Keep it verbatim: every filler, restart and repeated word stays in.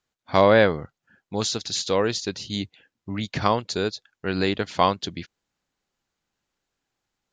However, most of the stories that he recounted were later found to be false.